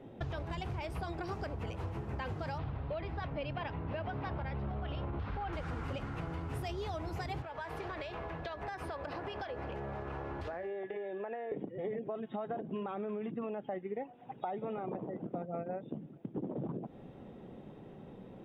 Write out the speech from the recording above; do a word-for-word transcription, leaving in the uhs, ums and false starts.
टंका लेखाए संग्रह करथिले तांकर ओडिशा फेरिबार व्यवस्था कराजिबो बोली फोन रे कहथिले सही अनुसार प्रवासी माने टंका संग्रह भी करथिले भाई एडी माने एडी बोली छह हज़ार आमे मिली छी ना साइज रे पाइबो ना आमे छह हज़ार